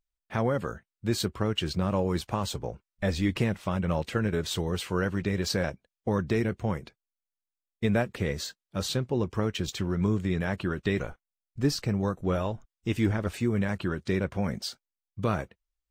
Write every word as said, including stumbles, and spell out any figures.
However, this approach is not always possible, as you can't find an alternative source for every dataset, or data point. In that case, a simple approach is to remove the inaccurate data. This can work well, if you have a few inaccurate data points. But,